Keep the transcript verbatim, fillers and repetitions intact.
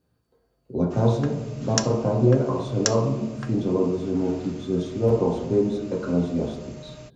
La casa va pertànyer al cenobi fins a la desamortització dels béns eclesiàstics.